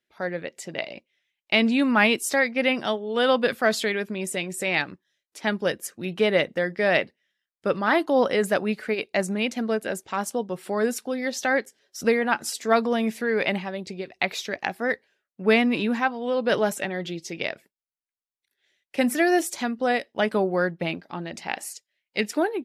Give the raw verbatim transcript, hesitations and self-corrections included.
part of it today. And you might start getting a little bit frustrated with me saying, Sam, templates, we get it, they're good. But my goal is that we create as many templates as possible before the school year starts so that you're not struggling through and having to give extra effort when you have a little bit less energy to give. Consider this template like a word bank on a test. It's going to